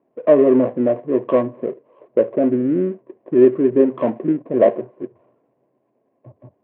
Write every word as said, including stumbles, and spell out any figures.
other mathematical concepts that can be used to represent complete lattices.